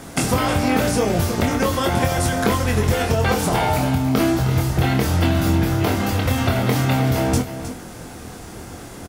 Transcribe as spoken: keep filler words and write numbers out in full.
Five years old, you know my parents are calling me the death of us all.